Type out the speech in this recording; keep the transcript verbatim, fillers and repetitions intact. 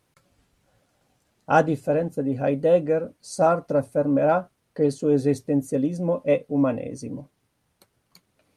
A differenza di Heidegger, Sartre affermerà che il suo esistenzialismo è umanesimo.